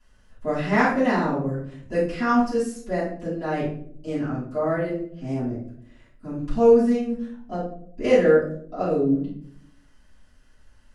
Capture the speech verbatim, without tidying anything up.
For half an hour, the Countess spent the night in a garden hammock, composing a bitter ode